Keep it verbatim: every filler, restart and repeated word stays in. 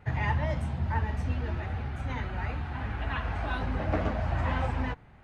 Abbott on a team of, I think, ten, right? About twelve.